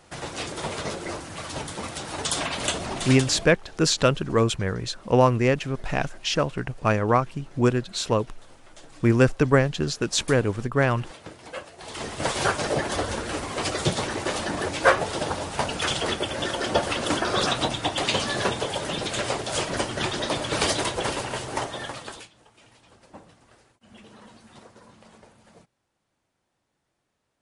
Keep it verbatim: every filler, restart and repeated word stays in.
We inspect the stunted rosemaries along the edge of a path sheltered by a rocky, wooded slope. We lift the branches that spread over the ground.